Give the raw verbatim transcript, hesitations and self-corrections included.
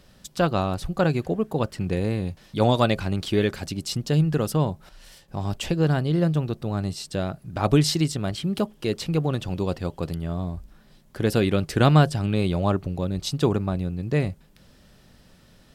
숫자가 손가락에 꼽을 것 같은데 영화관에 가는 기회를 가지기 진짜 힘들어서 어, 최근 한 일 년 정도 동안에 진짜 마블 시리즈만 힘겹게 챙겨보는 정도가 되었거든요. 그래서 이런 드라마 장르의 영화를 본 거는 진짜 오랜만이었는데